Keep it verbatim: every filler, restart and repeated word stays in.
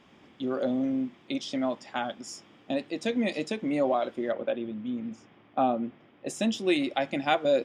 your own H T M L tags. And it, it took me it took me a while to figure out what that even means. Um, essentially, I can have a